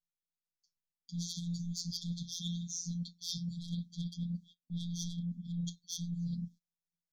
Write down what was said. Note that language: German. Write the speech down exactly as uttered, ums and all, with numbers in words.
Die zahlreichen Städte Chiles sind Shanghai, Peking, Beijing und Shenzhen.